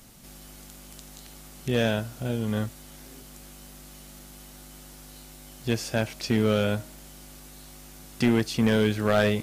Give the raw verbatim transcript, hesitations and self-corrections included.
Yeah, I don't know. Just have to uh, do what you know is right.